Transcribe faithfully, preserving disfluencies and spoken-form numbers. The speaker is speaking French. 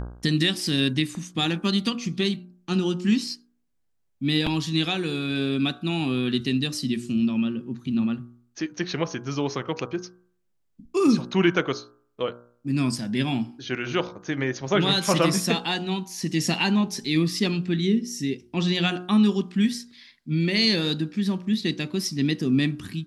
Tinder se défouffe pas. La plupart du temps, tu payes un euro de plus, mais en général, euh, maintenant, euh, les tenders, ils les font normal, au prix normal. Tu sais que chez moi, c'est deux euros cinquante la pièce. Ouh Sur tous les tacos. Ouais. Mais non, c'est aberrant. Je le jure. Tu sais, mais c'est pour ça que moi, je me prends jamais. Ça à Nantes, c'était ça à Nantes et aussi à Montpellier. C'est en général un euro de plus, mais euh, de plus en plus, les tacos, ils les mettent au même prix